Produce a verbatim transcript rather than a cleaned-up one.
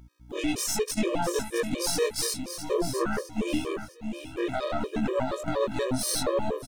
the sixty-one to fifty-six over the, uh, the New Orleans Pelicans. So